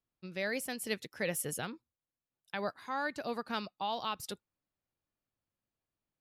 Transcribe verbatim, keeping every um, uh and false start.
I'm very sensitive to criticism. I work hard to overcome all obstacles